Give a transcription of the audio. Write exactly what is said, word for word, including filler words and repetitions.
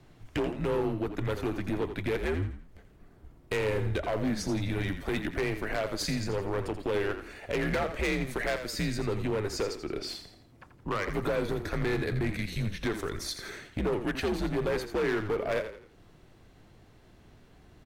don't know what the Mets would have to give up to get him. And obviously, you know, you play, you're paying for half a season of a rental player, and you're not paying for half a season of Yoenis Cespedes. Right. If a guy's going to come in and make a huge difference. You know, Rich Hill's going to be a nice player, but I